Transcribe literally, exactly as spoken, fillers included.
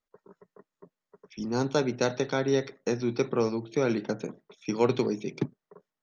Finantza bitartekariek ez dute produkzioa elikatzen, zigortu baizik.